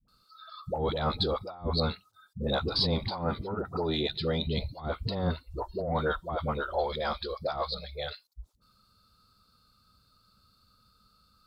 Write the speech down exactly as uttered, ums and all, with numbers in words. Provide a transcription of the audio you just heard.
all the way down to a thousand. And at the same time, vertically, it's ranging five ten, four hundred, five hundred, all the way down to a thousand again.